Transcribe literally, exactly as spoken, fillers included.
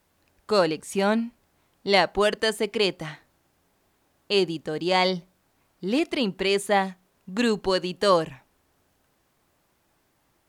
Colección La Puerta Secreta. Editorial Letra Impresa, Grupo Editor.